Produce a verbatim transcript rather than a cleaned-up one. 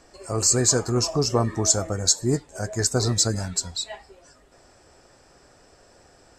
Els reis etruscos van posar per escrit aquestes ensenyances.